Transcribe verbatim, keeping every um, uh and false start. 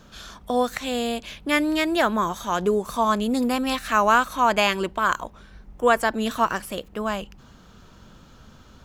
โอเคงั้นงั้นเดี๋ยวหมอขอดูคอนิดนึงได้ไหมคะว่าคอแดงหรือเปล่ากลัวจะมีคออักเสบด้วย